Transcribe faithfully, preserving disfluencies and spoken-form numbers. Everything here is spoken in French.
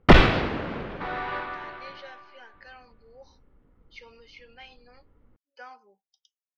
On a déjà fait un calembour sur Monsieur Magnon d'Invaux.